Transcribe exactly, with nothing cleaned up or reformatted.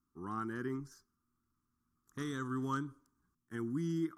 Ron Eddings. Hey, everyone. And we